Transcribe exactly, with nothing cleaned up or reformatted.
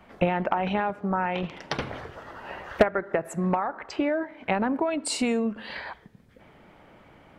And I have my fabric that's marked here, and I'm going to